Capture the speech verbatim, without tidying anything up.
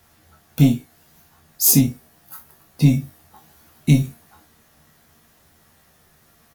B, C, D, E.